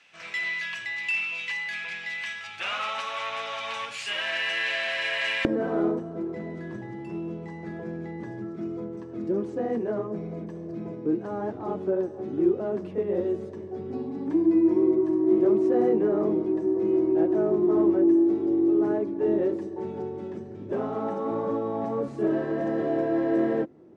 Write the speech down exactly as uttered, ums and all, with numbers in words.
Don't say no when I offer you a kiss. Don't say no at a moment like this. Don't say